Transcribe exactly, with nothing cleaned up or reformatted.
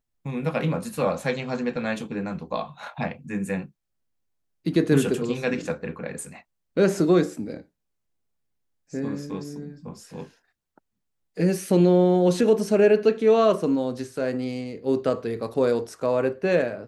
うん、だから今実は最近始めた内職でなんとか、はい、全然、いけてるってことですね。貯金ができちゃってるくらいですね。え、すごいですね。そうそうそうそうそう。え、そのお仕事されるときは、その実際にお歌というか声を使われて、